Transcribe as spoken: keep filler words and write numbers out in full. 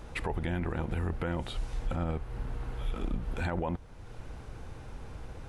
There's propaganda out there about uh, how one